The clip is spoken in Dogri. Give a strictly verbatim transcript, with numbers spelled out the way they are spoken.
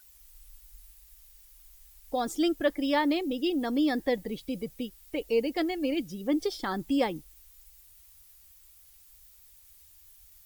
कौंसलिङ प्रक्रिया ने मिगी नमीं अंतर्दृश्टि दित्ती ते एह्दे कन्नै मेरे जीवन च शांति आई।